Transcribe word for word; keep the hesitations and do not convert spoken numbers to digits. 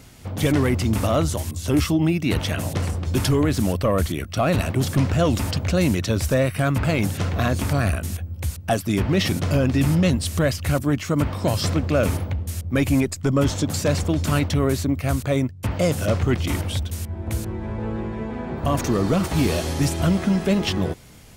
Generating buzz on social media channels. The Tourism Authority of Thailand was compelled to claim it as their campaign as planned, as the admission earned immense press coverage from across the globe, making it the most successful Thai tourism campaign ever produced. After a rough year, this unconventional